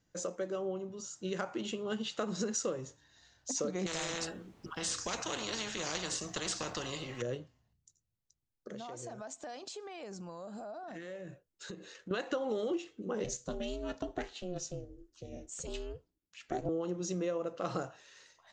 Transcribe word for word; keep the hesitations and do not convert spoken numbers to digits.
é só pegar um ônibus e rapidinho a gente tá nos Lençóis. Só que é mais quatro horinhas de viagem, assim, três, quatro horinhas de viagem. Nossa, chegar. É bastante mesmo. Uhum. É. Não é tão longe, mas também não é tão pertinho, assim. Que é, sim. A gente pega um ônibus e meia hora tá lá.